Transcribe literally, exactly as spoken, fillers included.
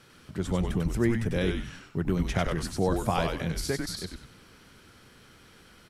Chapters one, two, and three. Today we're doing chapters four, five, and six. If